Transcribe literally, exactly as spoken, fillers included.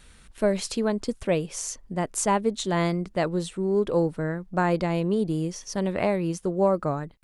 First he went to Thrace, that savage land that was ruled over by Diomedes, son of Ares the war god.